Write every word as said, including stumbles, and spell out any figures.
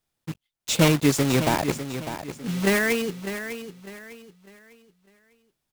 changes in your body. Very, very, very, very.